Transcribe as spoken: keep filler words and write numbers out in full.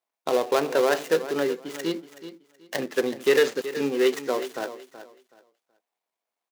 a la planta baixa d'un edifici entre mitgeres de cinc nivells d'alçat.